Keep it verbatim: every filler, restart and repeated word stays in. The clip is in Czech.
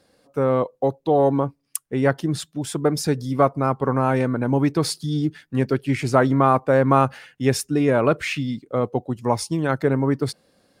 o tom, jakým způsobem se dívat na pronájem nemovitostí. Mě totiž zajímá téma, jestli je lepší, pokud vlastním nějaké nemovitosti,